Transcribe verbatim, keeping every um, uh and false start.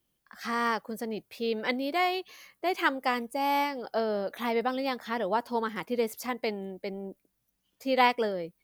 ค่ะคุณสนิทพิมพ์อันนี้ได้ได้ทำการแจ้งเอ่อใครไปบ้างหรือยังคะหรือว่าโทรมาหาที่รีเซปชันเป็นเป็นที่แรกเลย